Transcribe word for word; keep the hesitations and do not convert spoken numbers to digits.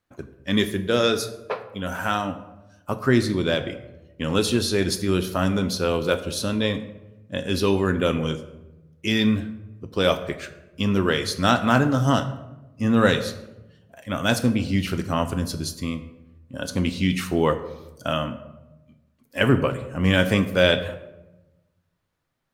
And if it does, you know, how how crazy would that be? You know, let's just say the Steelers find themselves, after Sunday is over and done with, in the playoff picture, in the race, not not in the hunt, in the race. You know, that's going to be huge for the confidence of this team. You know, it's going to be huge for um, everybody. I mean, I think that